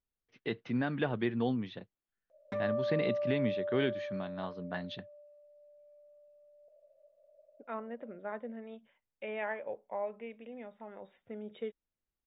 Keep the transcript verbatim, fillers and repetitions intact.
ettiğinden bile haberin olmayacak. Yani bu seni etkilemeyecek. Öyle düşünmen lazım bence. Anladım. Zaten hani eğer o algıyı bilmiyorsan ve o sistemin